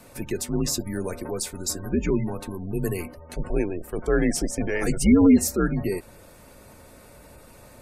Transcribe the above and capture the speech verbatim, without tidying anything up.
If it gets really severe like it was for this individual, you want to eliminate completely for thirty, sixty days. Ideally, it's thirty days.